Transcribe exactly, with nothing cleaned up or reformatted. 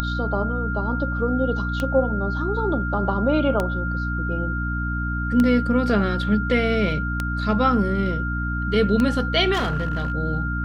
진짜 나는 나한테 그런 일이 닥칠 거라고 난 상상도 난 남의 일이라고 생각했어 그게. 근데 그러잖아. 절대 가방을 내 몸에서 떼면 안 된다고.